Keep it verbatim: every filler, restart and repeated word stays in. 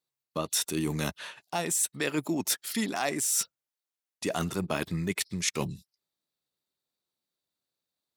bat der Junge. »Eis wäre gut, viel Eis!« Die anderen beiden nickten stumm.